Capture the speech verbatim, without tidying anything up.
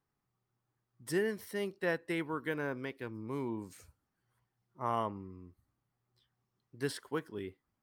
Didn't think that they were gonna make a move um this quickly.